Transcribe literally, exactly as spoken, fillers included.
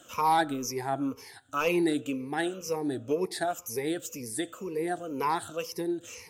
Tage. Sie haben eine gemeinsame Botschaft. Selbst die säkulären Nachrichten